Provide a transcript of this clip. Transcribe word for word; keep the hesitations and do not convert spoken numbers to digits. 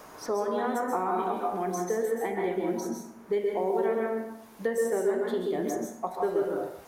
Sonya's army of monsters and demons then overrun the seven kingdoms of the world.